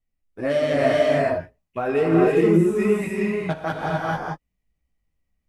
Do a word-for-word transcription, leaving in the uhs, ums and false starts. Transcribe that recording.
É, falei isso sim.